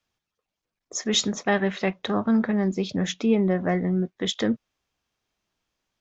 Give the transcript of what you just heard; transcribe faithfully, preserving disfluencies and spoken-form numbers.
Zwischen zwei Reflektoren können sich nur stehende Wellen mit bestimmten